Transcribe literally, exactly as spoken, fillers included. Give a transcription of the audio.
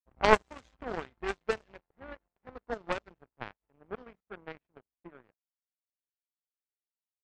Our first story, there's been an apparent chemical weapons attack in the Middle Eastern nation of Syria.